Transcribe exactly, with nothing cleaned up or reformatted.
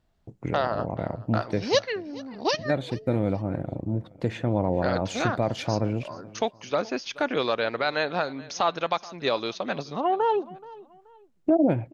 Çok güzel Ha, arabalar ya. ha. Muhteşem. Vın, vın. Gerçekten öyle hani ya. Muhteşem arabalar ya. Evet, ha. Supercharger. Çok güzel ses çıkarıyorlar yani. Ben hani Sadire baksın diye alıyorsam en azından onu al. Yani